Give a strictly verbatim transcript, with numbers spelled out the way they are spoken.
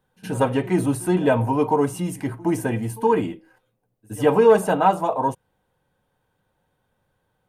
Завдяки зусиллям великоросійських писарів історії з'явилася назва Ростов.